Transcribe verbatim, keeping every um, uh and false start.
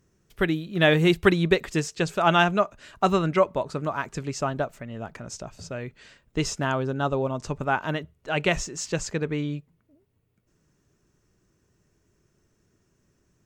It's pretty, you know, he's pretty ubiquitous. Just for, and I have not, other than Dropbox, I've not actively signed up for any of that kind of stuff. So this now is another one on top of that, and it, I guess, it's just going to be.